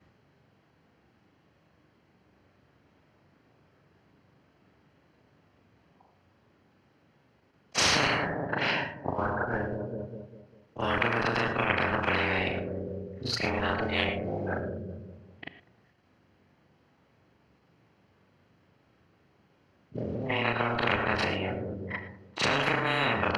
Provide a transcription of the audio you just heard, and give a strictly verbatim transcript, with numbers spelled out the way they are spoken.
Order में तो तेरे को हटाना पड़ेगा ही, उसके बिना तो नहीं आएगा। मेरा काम तो रखना चाहिए। चल फिर मैं